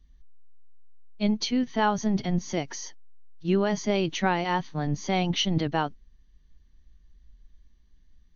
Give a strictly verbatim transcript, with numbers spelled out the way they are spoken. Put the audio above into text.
In two thousand six, U S A Triathlon sanctioned about